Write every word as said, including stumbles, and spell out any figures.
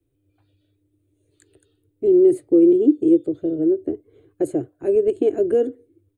इनमें से कोई नहीं, ये तो खैर गलत है। अच्छा आगे देखिए, अगर